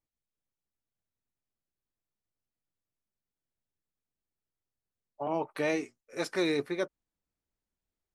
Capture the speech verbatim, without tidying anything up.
Ok, es que fíjate.